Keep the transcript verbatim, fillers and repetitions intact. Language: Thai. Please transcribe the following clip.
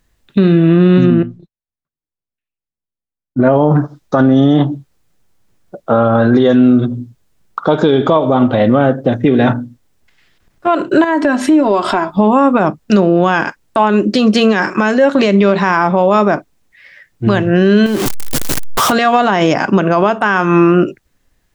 อือืมมแล้วตอนนี้เอ่อเรียนก็คือก็วางแผนว่าจะฟิวแล้วก็น่าจะซิ่วอะค่ะเพราะว่าแบบหนูอะตอนจริงๆอะมาเลือกเรียนโยธาเพราะว่าแบบเหมือนอืมเขาเรียกว่าอะไรอะเหมือนกับว่าตาม